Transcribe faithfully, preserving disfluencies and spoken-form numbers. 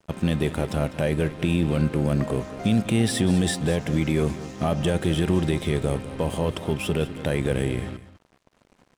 आपने देखा था tiger T one two one को। In case you miss that video, आप जाके ज़रूर देखिएगा, बहुत खूबसूरत टाइगर है ये।